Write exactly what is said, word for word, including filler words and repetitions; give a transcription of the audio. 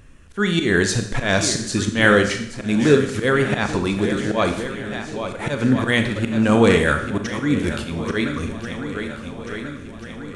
Three years had passed since his marriage, and he lived very happily with his wife. Heaven granted him no heir, which grieved the king greatly.